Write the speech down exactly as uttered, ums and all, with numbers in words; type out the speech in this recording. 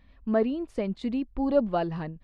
Marine ਸੈੰਚੁਰੀ ਪੂਰਬ ਵੱਲ ਹਨ।